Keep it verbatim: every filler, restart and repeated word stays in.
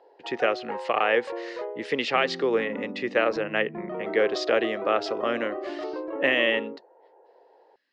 two thousand five. You finish high school in, in two thousand eight and, and go to study in Barcelona. And